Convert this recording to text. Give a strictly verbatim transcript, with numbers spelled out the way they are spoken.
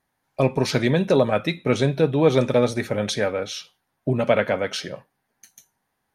El procediment telemàtic presenta dues entrades diferenciades, una per a cada acció.